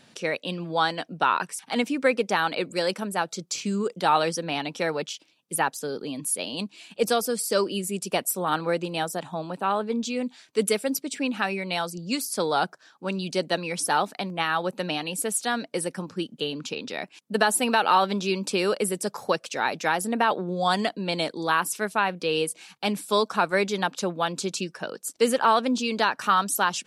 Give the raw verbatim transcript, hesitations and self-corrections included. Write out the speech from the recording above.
in one box. And if you break it down, it really comes out to two dollars a manicure, which is absolutely insane. It's also so easy to get salon-worthy nails at home with Olive and June. The difference between how your nails used to look when you did them yourself and now with the Mani system is a complete game changer. The best thing about Olive and June too is it's a quick dry. Dries in about one minute, lasts for five days, and full coverage in up to one to two coats. Visit olive and june dot com slash